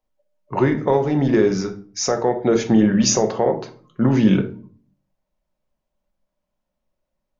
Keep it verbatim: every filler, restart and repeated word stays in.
Rue Henri Millez, cinquante-neuf mille huit cent trente Louvil